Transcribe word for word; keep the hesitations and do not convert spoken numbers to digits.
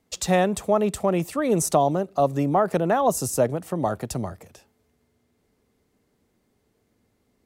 ten twenty twenty-three installment of the market analysis segment from Market to Market.